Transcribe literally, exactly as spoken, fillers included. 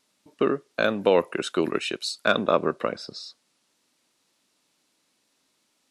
Cooper and Barker scholarships and other prizes.